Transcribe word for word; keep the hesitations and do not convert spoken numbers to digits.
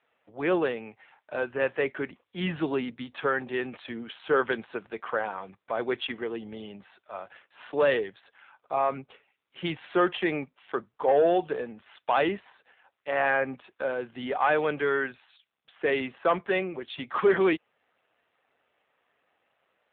willing uh, that they could easily be turned into servants of the crown, by which he really means uh, slaves. Um, he's searching for gold and spice, and uh, the islanders say something which he clearly